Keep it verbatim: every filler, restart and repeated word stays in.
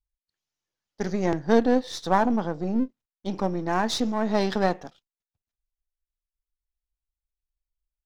Der wie in hurde, stoarmige wyn yn kombinaasje mei heech wetter.